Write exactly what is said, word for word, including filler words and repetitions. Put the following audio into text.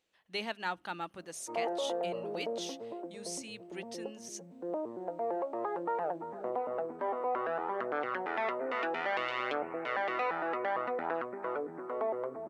They have now come up with a sketch in which you see Britain's